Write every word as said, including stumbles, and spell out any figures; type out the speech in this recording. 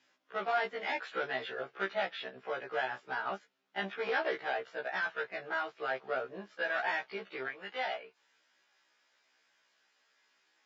provides an extra measure of protection for the grass mouse and three other types of African mouse-like rodents that are active during the day.